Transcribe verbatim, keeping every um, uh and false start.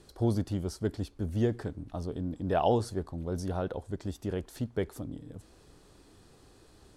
Positives wirklich bewirken, also in, in der Auswirkung, weil sie halt auch wirklich direkt Feedback von ihr